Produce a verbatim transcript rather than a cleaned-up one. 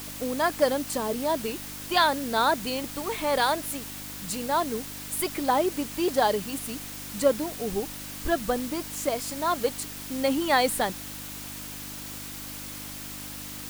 ਉਹਨਾਂ ਕਰਮਚਾਰੀਆਂ ਦੇ ਧਿਆਨ ਨਾ ਦੇਣ ਤੋਂ ਹੈਰਾਨ ਸੀ ਜਿਨ੍ਹਾਂ ਨੂੰ ਸਿਖਲਾਈ ਦਿੱਤੀ ਜਾ ਰਹੀ ਸੀ ਜਦੋਂ ਉਹ ਪ੍ਰਬੰਧਿਤ ਸੈਸ਼ਨਾਂ ਵਿੱਚ ਨਹੀਂ ਆਏ ਸਨ।